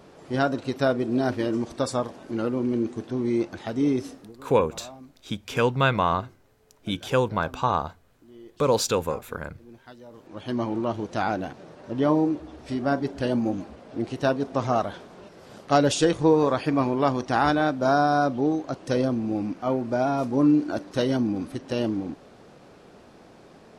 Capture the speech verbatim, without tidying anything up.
في هذا الكتاب النافع المختصر من علوم من كتب الحديث. Quote, he killed my ma, he killed my pa, but I'll still vote for him. رحمه الله تعالى. اليوم في باب التيمم من كتاب الطهارة. قال الشيخ رحمه الله تعالى باب التيمم أو باب التيمم في التيمم.